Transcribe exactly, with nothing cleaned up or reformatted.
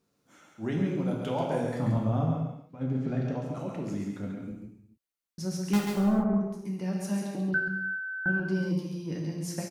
Ring- oder Doorbell-Kamera, weil wir vielleicht auf ein Auto sehen könnten. Also es geht vor in der Zeit um, um die, die, den Zweck